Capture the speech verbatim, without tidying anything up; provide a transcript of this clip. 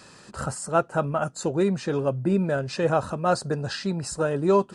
חסרת המעצורים של רבים מאנשי החמאס בנשים ישראליות